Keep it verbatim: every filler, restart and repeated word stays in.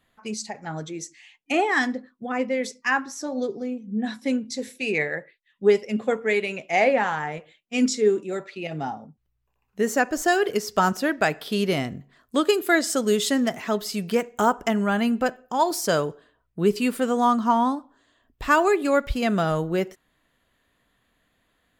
these technologies and why there's absolutely nothing to fear with incorporating A I into your P M O. This episode is sponsored by Keyed In. Looking for a solution that helps you get up and running, but also with you for the long haul? Power your P M O with